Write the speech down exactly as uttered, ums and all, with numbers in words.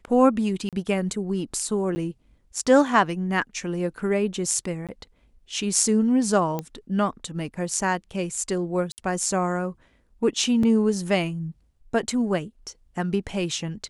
Poor Beauty began to weep sorely. Still having naturally a courageous spirit, she soon resolved not to make her sad case still worse by sorrow, which she knew was vain, but to wait and be patient